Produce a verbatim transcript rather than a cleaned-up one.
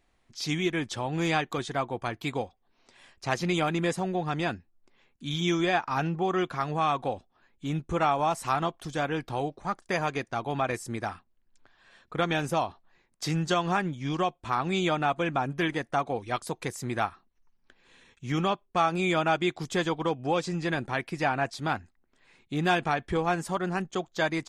지위를 정의할 것이라고 밝히고 자신이 연임에 성공하면 이유의 안보를 강화하고 인프라와 산업 투자를 더욱 확대하겠다고 말했습니다. 그러면서 진정한 유럽 방위연합을 만들겠다고 약속했습니다. 유럽 방위연합이 구체적으로 무엇인지는 밝히지 않았지만 이날 발표한 서른한 쪽짜리